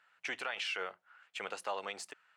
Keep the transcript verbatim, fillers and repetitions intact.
чуть раньше, чем это стало мейнстримом.